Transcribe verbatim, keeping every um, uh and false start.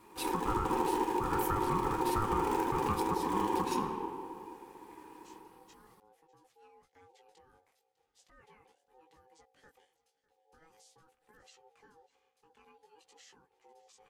Started out in the dark, started out in the dark as a puppy. I got used to short things.